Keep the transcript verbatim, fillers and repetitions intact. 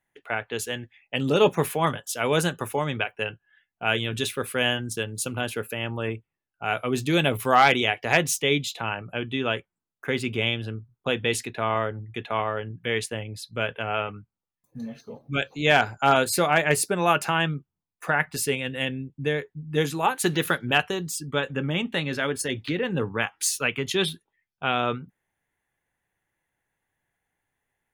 practice and, and little performance. I wasn't performing back then, uh, you know, just for friends and sometimes for family. Uh, I was doing a variety act. I had stage time. I would do like crazy games and play bass guitar and guitar and various things. But, um, that's cool. But yeah, uh, so I, I spent a lot of time practicing, and, and there, there's lots of different methods, but the main thing is I would say, get in the reps. Like it's just, um,